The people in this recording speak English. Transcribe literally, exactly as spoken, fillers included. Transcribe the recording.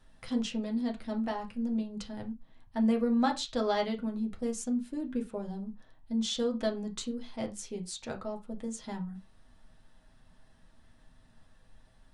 Countryman had come back in the meantime, and they were much delighted when he placed some food before them and showed them the two heads he had struck off with his hammer.